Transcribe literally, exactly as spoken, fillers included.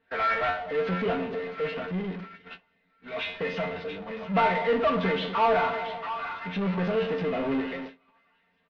Pero la verdad, efectivamente, esta. Los pesados del demonio. Vale, entonces, ahora, escuchemos pesados que se va a volver.